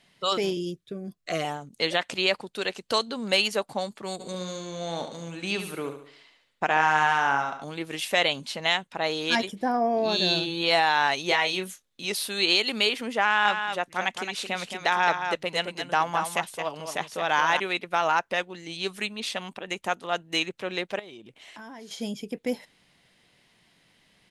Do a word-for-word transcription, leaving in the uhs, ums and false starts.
Perfeito. É, eu já criei a cultura que todo mês eu compro um, um livro para um livro diferente, né, para Ai, ele que da hora. e, ah, e aí isso ele mesmo já já tá naquele esquema que dá, dependendo de dar uma certo, um certo horário, ele vai lá, pega o livro e me chama para deitar do lado dele para eu ler para ele. Ai, gente, que perfeito.